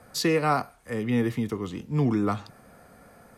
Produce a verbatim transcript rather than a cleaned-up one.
Sera eh, viene definito così, nulla.